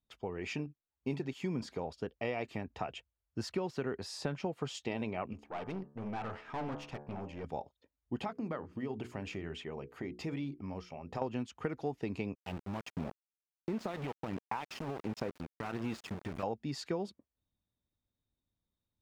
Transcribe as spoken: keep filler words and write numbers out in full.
exploration into the human skills that A I can't touch, the skills that are essential for standing out and thriving no matter how much technology evolves. We're talking about real differentiators here like creativity, emotional intelligence, critical thinking, and much more. Inside, you'll find actionable insights and strategies to develop these skills